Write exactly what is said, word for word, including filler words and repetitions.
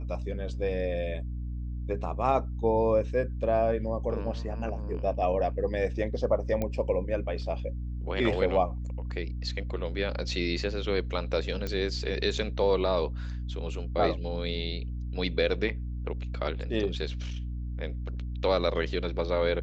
plantaciones de, de tabaco, etcétera, y no me acuerdo cómo se llama la ciudad ahora, pero me decían que se parecía mucho a Colombia el paisaje. Bueno, y dije, bueno, wow. Ok, es que en Colombia, si dices eso de plantaciones, es, es en todo lado. Somos un país claro. muy, muy verde, tropical, sí. Entonces pff, en todas las regiones vas a ver